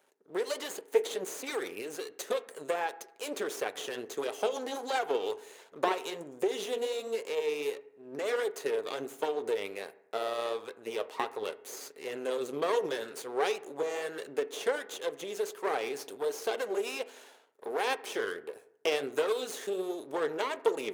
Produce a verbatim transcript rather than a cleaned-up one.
Religious fiction series took that intersection to a whole new level by envisioning a narrative unfolding of the apocalypse in those moments right when the Church of Jesus Christ was suddenly raptured, and those who were not believers